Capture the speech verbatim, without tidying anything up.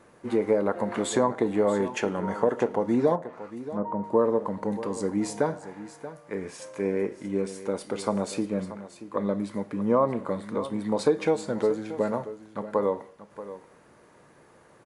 Llegué a la conclusión que yo he hecho lo mejor que he podido, no concuerdo con puntos de vista, este, y estas personas siguen con la misma opinión y con los mismos hechos, entonces, bueno, no puedo